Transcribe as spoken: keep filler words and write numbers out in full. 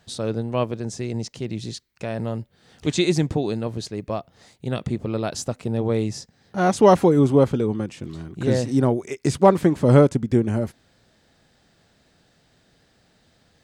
So then rather than seeing his kid who's just going on, which it is important, obviously, but you know, people are like stuck in their ways. Uh, that's why I thought it was worth a little mention, man. Because, yeah. you know, it's one thing for her to be doing her